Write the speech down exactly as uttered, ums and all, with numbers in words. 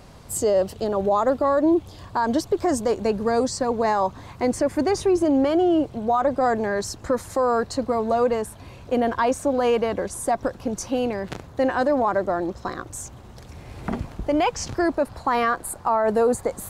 in a water garden, um, just because they, they grow so well. And so for this reason, many water gardeners prefer to grow lotus in an isolated or separate container than other water garden plants. The next group of plants are those that